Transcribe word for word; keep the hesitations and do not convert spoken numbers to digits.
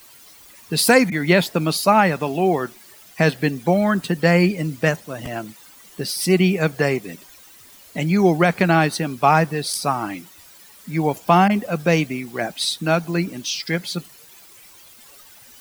The Savior, yes, the Messiah, the Lord, has been born today in Bethlehem, the city of David. And you will recognize him by this sign. You will find a baby wrapped snugly in strips of